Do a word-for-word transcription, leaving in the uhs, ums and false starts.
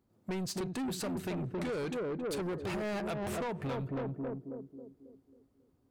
means to do something good to repair a problem.